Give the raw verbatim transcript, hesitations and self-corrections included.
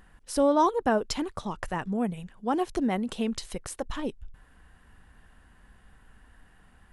So along about ten o'clock that morning, one of the men came to fix the pipe.